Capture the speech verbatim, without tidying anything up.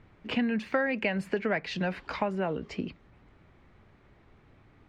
can infer against the direction of causality.